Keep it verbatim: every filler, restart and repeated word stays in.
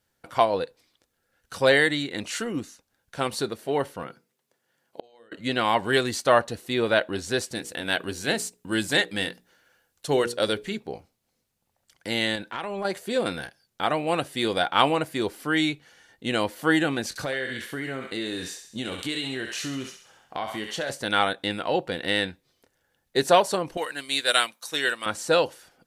I call it, clarity and truth comes to the forefront. Or, you know, I'll really start to feel that resistance and that resist, resentment towards other people. And I don't like feeling that. I don't want to feel that. I want to feel free. You know, freedom is clarity. Freedom is, you know, getting your truth off your chest and out in the open. And it's also important to me that I'm clear to myself